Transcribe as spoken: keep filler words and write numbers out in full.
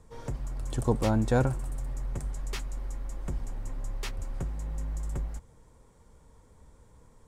cukup lancar.